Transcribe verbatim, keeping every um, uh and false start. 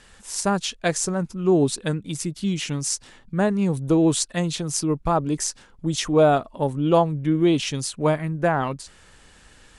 Such excellent laws and institutions, many of those ancient republics which were of long durations were endowed.